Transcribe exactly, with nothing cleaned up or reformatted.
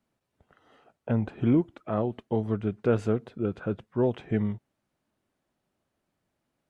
And he looked out over the desert that had brought him.